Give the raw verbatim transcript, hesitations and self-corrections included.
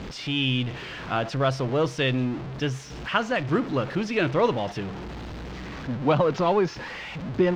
guaranteed uh, to Russell Wilson. Does how's that group look? Who's he going to throw the ball to? Well, it's always been